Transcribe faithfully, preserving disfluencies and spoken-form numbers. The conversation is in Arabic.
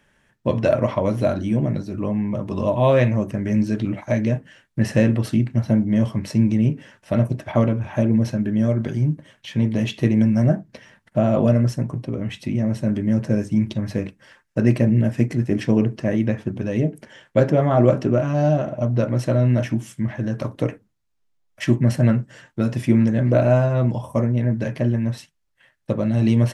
وابدا اروح اوزع عليهم، انزل لهم بضاعه. يعني هو كان بينزل له حاجه، مثال بسيط، مثلا ب مية وخمسين جنيه، فانا كنت بحاول ابيعها له مثلا ب مية واربعين عشان يبدا يشتري مني انا. ف... وانا مثلا كنت ببقى مشتريها مثلا ب مية وتلاتين كمثال. فدي كان فكرة الشغل بتاعي ده في البداية. بعد بقى مع الوقت بقى أبدأ مثلا أشوف محلات أكتر. أشوف مثلا بدأت في يوم من الأيام بقى مؤخرا يعني أبدأ أكلم نفسي، طب أنا ليه مثلا